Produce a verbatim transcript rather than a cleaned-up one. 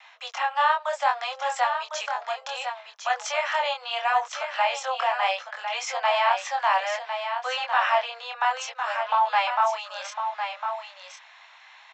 बिथाङा मोजाङै मोजां मिथिगौमोन दि मोनसे हारिनि राव थुनलाइ जौगानाय गोग्लैसोनाया सोनारो बै माहारिनि मानसिफोर मावनाय मावैनि